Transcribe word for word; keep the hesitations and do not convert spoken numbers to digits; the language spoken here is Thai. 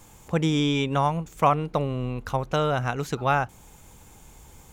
พอดีน้องฟรอนต์ตรงเคาน์เตอร์อะฮะรู้สึกว่า